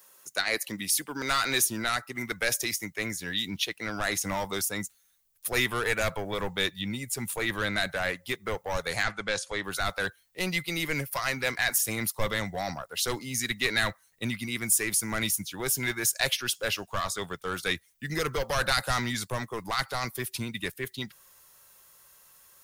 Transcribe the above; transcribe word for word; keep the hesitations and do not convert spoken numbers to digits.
diets can be super monotonous and you're not getting the best tasting things and you're eating chicken and rice and all those things, flavor it up a little bit. You need some flavor in that diet. Get Built Bar. They have the best flavors out there, and you can even find them at Sam's Club and Walmart. They're so easy to get now, and you can even save some money since you're listening to this extra special crossover Thursday. You can go to built bar dot com and use the promo code locked on fifteen to get fifteen percent